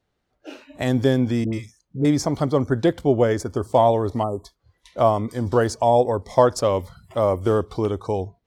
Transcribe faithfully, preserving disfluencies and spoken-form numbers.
and then the maybe sometimes unpredictable ways that their followers might um, embrace all or parts of, of their political